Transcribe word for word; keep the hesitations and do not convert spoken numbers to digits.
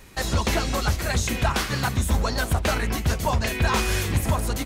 bloccando la crescita della disuguaglianza tra reddito e povertà. Mi sforzo di